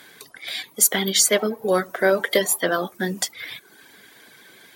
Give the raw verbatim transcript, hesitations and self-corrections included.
The Spanish Civil War broke this development.